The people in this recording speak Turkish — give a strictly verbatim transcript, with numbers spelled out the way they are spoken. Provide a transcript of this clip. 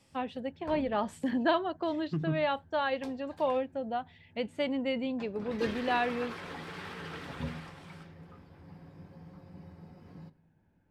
Karşıdaki hayır aslında ama konuştuğu ve yaptığı ayrımcılık ortada. Evet, senin dediğin gibi burada güler yüz